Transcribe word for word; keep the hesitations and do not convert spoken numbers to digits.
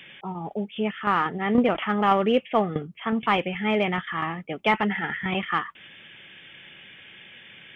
อ๋อ โอเคค่ะ งั้นเดี๋ยวทางเรารีบส่งช่างไฟไปให้เลยนะคะ เดี๋ยวแก้ปัญหาให้ค่ะ